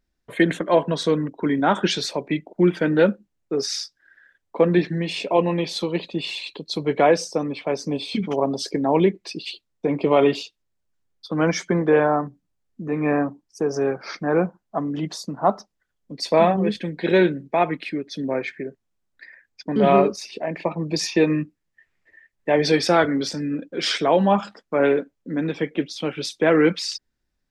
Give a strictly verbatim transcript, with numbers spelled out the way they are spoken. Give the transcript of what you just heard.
auf jeden Fall auch noch so ein kulinarisches Hobby cool fände. Das konnte ich mich auch noch nicht so richtig dazu begeistern. Ich weiß nicht, woran das genau liegt. Ich denke, weil ich so ein Mensch bin, der Dinge sehr, sehr schnell am liebsten hat. Und zwar Mhm. Richtung Grillen, Barbecue zum Beispiel. Dass man da Mhm. sich einfach ein bisschen, ja, wie soll ich sagen, ein bisschen schlau macht, weil im Endeffekt gibt es zum Beispiel Spare Ribs.